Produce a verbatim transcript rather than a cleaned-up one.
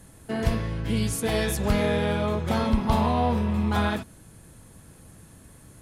He says, welcome home, my